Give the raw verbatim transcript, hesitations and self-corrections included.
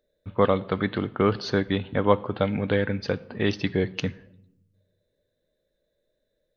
Korraldada piduliku õhtusöögi ja pakkuda modernset Eesti kööki.